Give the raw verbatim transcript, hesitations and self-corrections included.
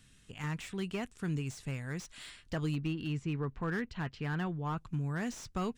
actually get from these fairs. W B E Z reporter Tatiana Walk-Morris spoke